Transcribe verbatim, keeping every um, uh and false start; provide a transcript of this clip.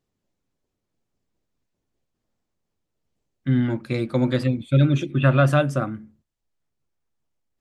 Mm, ok, como que se suele mucho escuchar la salsa.